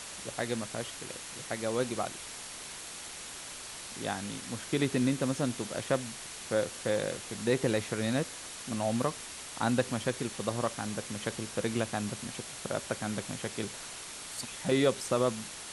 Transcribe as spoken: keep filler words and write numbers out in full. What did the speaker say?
دي حاجه ما فيهاش خلاف، دي حاجه واجب عليك. يعني مشكله ان انت مثلا تبقى شاب في في في بدايه العشرينات من عمرك، عندك مشاكل في ظهرك، عندك مشاكل في رجلك، عندك مشاكل في رقبتك، عندك مشاكل صحيه بسبب